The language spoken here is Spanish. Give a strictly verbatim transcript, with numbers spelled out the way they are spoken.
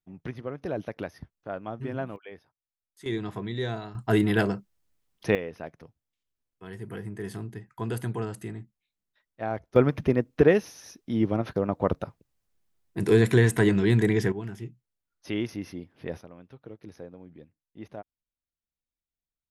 mm, principalmente la alta clase, o sea, más bien la Ujú. nobleza. Sí, de una familia adinerada. Sí, exacto. Parece, parece interesante. ¿Cuántas temporadas tiene? Actualmente tiene tres y van a sacar una cuarta. Entonces es que les está yendo bien, tiene que ser buena, sí. Sí, sí, sí, sí, hasta el momento creo que le está yendo muy bien. Y está